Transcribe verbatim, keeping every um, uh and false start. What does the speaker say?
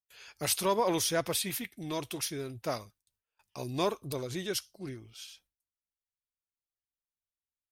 Es troba a l'Oceà Pacífic nord-occidental: el nord de les illes Kurils.